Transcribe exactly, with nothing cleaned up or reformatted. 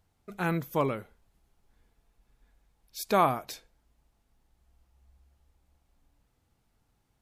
and follow. Start.